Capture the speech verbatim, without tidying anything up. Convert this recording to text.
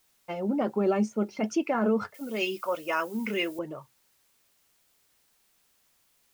mewn a gwelais fod lletygarwch Cymreig o'r iawn ryw yno.